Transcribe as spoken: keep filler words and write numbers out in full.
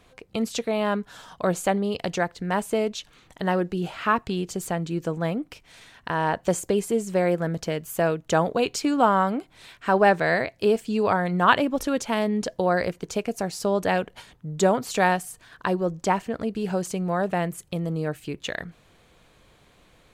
Instagram, or send me a direct message, and I would be happy to send you the link. Uh, the space is very limited, so don't wait too long. However, if you are not able to attend or if the tickets are sold out, don't stress. I will definitely be hosting more events in the near future.